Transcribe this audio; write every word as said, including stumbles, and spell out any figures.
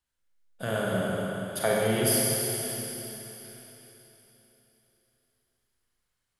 เอ่อ Chinese